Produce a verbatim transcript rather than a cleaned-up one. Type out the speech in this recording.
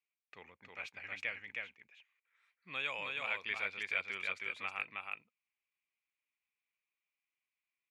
tullut, tullut päästä hyvin, käy, hyvin käyntiin tässä. No joo, no joo vähän kliseisesti ja tylsästi, että mähän, mähän